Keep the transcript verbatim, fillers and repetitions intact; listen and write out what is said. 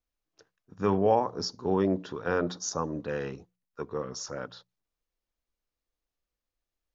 "The war is going to end some day," the girl said.